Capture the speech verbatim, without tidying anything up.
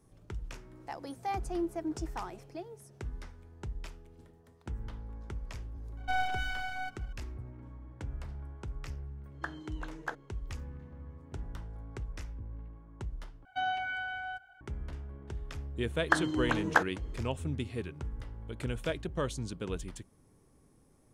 That will be thirteen seventy-five, please. The effects of brain injury can often be hidden, but can affect a person's ability to